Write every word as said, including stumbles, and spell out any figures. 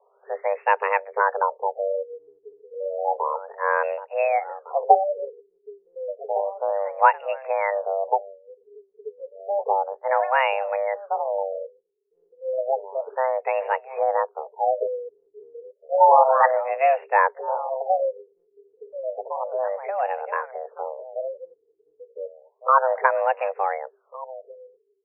the free stuff I have to talk about puppies. Um, here, what you can do, in a way, when you're saying things like, hey, that's okay, how did you do stuff? You're intuitive about this thing. Modern come looking for you.